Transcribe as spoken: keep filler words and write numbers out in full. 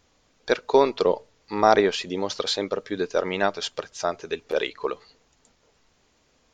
Per contro, Mario si dimostra sempre più determinato e sprezzante del pericolo.